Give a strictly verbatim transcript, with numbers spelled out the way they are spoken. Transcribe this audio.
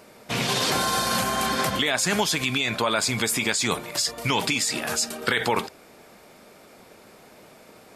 Le hacemos seguimiento a las investigaciones, noticias, reportajes.